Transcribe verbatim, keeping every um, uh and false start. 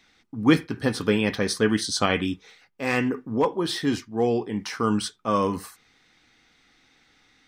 with the Pennsylvania Anti-Slavery Society, and what was his role in terms of